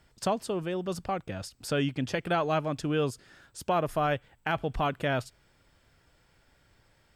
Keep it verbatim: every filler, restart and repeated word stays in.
It's also available as a podcast, so you can check it out live on Two Wheels, Spotify, Apple Podcasts.